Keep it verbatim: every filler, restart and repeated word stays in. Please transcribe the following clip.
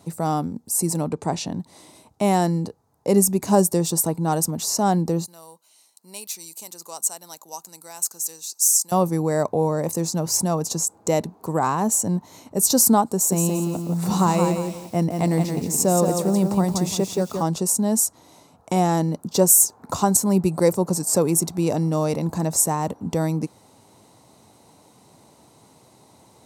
from seasonal depression. And it is because there's just like not as much sun. There's no nature. You can't just go outside and like walk in the grass because there's snow everywhere, or if there's no snow, it's just dead grass, and it's just not the same, the same vibe, vibe and, and energy. energy. So, so it's really it's important, really important to shift your consciousness and just constantly be grateful, because it's so easy to be annoyed and kind of sad during the